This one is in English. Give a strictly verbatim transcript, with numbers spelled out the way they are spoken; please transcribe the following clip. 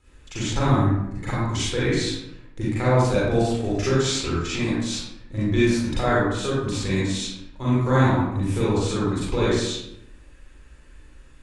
There's time to conquer space, because that boastful trickster chance, and bids the tyrant circumstance uncrown and fill a servant's place.